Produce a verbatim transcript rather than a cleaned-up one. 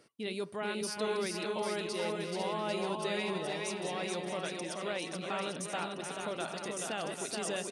you know, your brand story, the origin, why you're doing this, why your product is great, and balance that with the product itself, which is a